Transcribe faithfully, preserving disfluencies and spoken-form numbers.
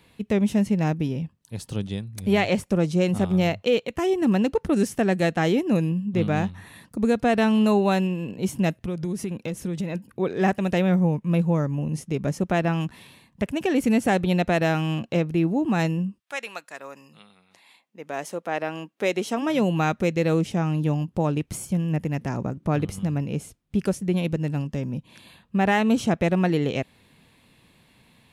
term siyang sinabi eh. Estrogen? Yeah, yeah estrogen. Sabi uh, niya, eh, eh tayo naman, nagpo-produce talaga tayo nun, di ba? Mm. Kumbaga parang no one is not producing estrogen. At lahat naman tayo may, may hormones, di ba? So parang, technically, sinasabi niya na parang every woman pwedeng magkaroon. Mm. Di ba? So parang pwede siyang mayoma, pwede raw siyang yung polyps, yung na tinatawag. Polyps mm. naman is, P C O S din yung iba na lang term eh. Marami siya, pero maliliit.